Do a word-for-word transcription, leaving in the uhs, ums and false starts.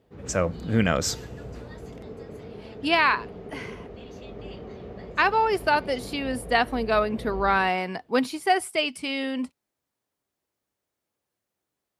So who knows? Yeah. I've always thought that she was definitely going to run. When she says stay tuned